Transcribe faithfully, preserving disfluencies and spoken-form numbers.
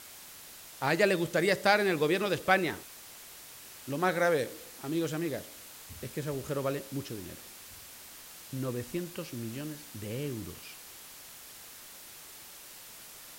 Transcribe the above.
A ella le gustaría estar en el gobierno de España. Lo más grave, amigos y amigas, es que ese agujero vale mucho dinero. novecientos millones de euros.